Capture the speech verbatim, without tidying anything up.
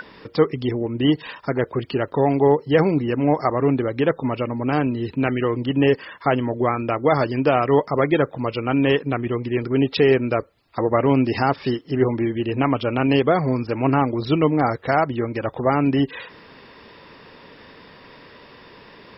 igihumbi hagakurikira Kongo yahungiyemwo abarundi bagera ku majana umunani na mirongo ine hanyuma u Rwanda rwahaye indaro abagera ku majana ane na mirongo irindwi n'icenda. Abo barundi hafi ibihumbi bibiri n'amajana ane bahunze mu ntango z'uno mwaka biyongera ku bandi